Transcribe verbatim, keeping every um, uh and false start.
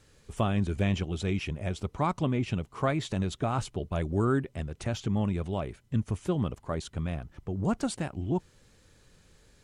defines evangelization as the proclamation of Christ and his gospel by word and the testimony of life in fulfillment of Christ's command. But what does that look like?